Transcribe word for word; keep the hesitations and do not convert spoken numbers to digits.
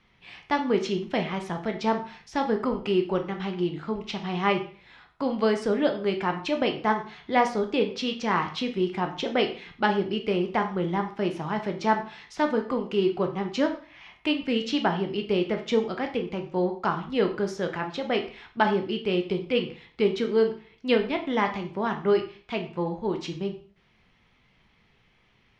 tăng mười chín phẩy hai mươi sáu phần trăm so với cùng kỳ của năm hai nghìn không trăm hai mươi hai. Cùng với số lượng người khám chữa bệnh tăng là số tiền chi trả chi phí khám chữa bệnh bảo hiểm y tế tăng mười lăm phẩy sáu mươi hai phần trăm so với cùng kỳ của năm trước. Kinh phí chi bảo hiểm y tế tập trung ở các tỉnh, thành phố có nhiều cơ sở khám chữa bệnh bảo hiểm y tế tuyến tỉnh, tuyến trung ương, nhiều nhất là thành phố Hà Nội, thành phố Hồ Chí Minh.